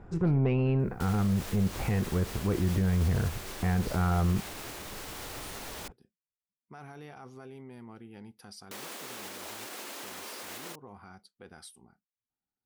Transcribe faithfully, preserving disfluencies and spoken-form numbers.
is the main um, intent with what you're doing here? And um, مرحله اولی معماری یعنی تسلط بر راحت و راحت به دست اومد.